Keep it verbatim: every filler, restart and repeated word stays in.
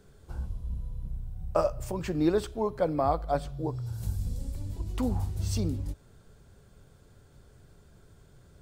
'n funksionele skool kan maak as ook toesien